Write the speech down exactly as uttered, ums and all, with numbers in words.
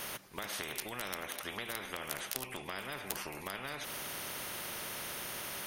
Va ser una de les primeres dones otomanes musulmanes.